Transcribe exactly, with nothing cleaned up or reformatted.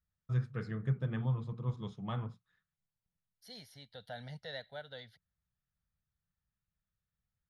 de expresión que tenemos nosotros los humanos. Sí, sí, totalmente de acuerdo. Y